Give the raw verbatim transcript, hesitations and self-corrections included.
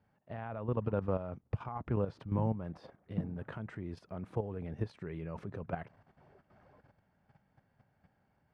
add a little bit of a populist moment in the country's unfolding in history. You know, if we go back